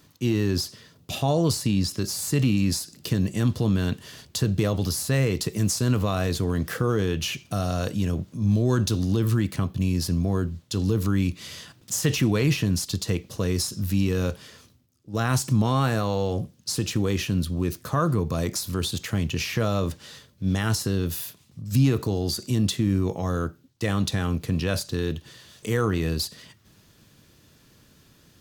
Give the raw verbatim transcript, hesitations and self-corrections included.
is policies that cities can implement to be able to say, to incentivize or encourage, uh, you know, more delivery companies and more delivery situations to take place via last mile situations with cargo bikes versus trying to shove massive vehicles into our downtown congested areas.